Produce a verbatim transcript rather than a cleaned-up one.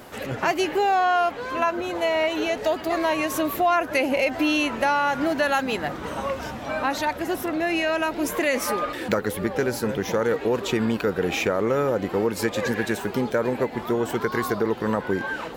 Adică la mine e tot una, eu sunt foarte happy, dar nu de la mine. Așa că soțul meu e ăla cu stresul. Dacă subiectele sunt ușoare, orice mică greșeală, adică ori zece cincisprezece sfârtimi, te aruncă cu două sute trei sute de locuri înapoi.